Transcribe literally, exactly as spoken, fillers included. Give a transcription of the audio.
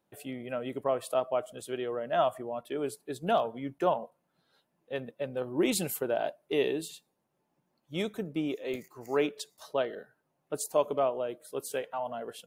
if you, you know, you could probably stop watching this video right now if you want to, is, is no, you don't. And, and the reason for that is you could be a great player. Let's talk about, like, let's say Allen Iverson.